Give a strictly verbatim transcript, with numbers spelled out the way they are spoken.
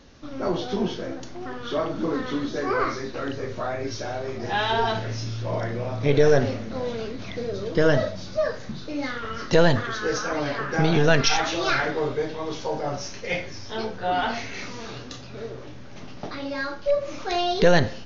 That was Tuesday. So I'm doing Tuesday, Wednesday, Thursday, Friday, Saturday. Uh, oh, I go hey, Dylan. Dylan. Dylan. Meet your lunch. I go to bed, I just fall downstairs. Oh, God. I love to play. Dylan.